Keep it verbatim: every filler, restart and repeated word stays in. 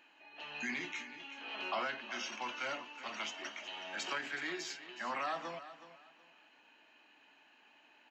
unique avec des supporters fantastiques. Estoy feliz e honrado